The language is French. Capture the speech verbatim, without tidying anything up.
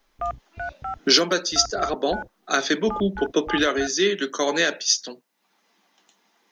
Jean-Baptiste Arban a fait beaucoup pour populariser le cornet à piston.